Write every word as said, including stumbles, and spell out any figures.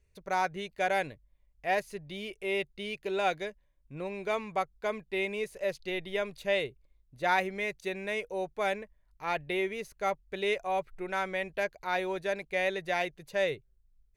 प्राधिकरण, एस.डी.ए.टी'क लग Nungambakkam tennis stadium छै, जाहिमे चेन्नइ ओपन आ डेविस कप प्ले ऑफ टूर्नामेन्टक आयोजन कयल जाइत छै।